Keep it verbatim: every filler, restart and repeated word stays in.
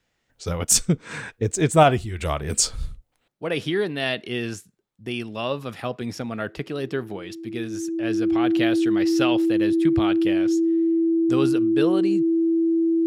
So it's it's it's not a huge audience. What I hear in that is the love of helping someone articulate their voice, because as a podcaster myself that has two podcasts, those ability